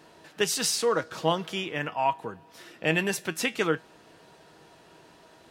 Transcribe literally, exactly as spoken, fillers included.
that's just sort of clunky and awkward. And in this particular